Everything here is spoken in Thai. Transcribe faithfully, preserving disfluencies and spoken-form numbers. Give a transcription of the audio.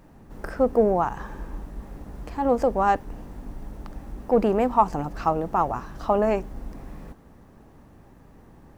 คือกูอะแค่รู้สึกว่ากูดีไม่พอสำหรับเขาหรือเปล่าวะเขาเลย